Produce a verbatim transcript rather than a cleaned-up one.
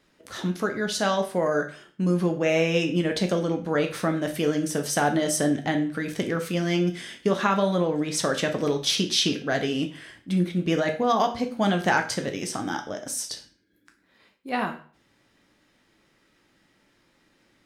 comfort yourself or move away, you know, take a little break from the feelings of sadness and, and grief that you're feeling, you'll have a little resource. You have a little cheat sheet ready. You can be like, well, I'll pick one of the activities on that list. Yeah.